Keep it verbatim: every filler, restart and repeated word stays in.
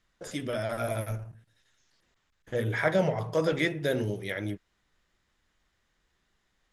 بقى الحاجة معقدة جدا ويعني